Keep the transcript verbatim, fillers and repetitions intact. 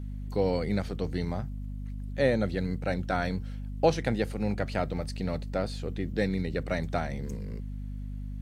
είναι αυτό το βήμα, ε, να βγαίνουμε prime time, όσο και αν διαφωνούν κάποια άτομα της κοινότητας ότι δεν είναι για prime time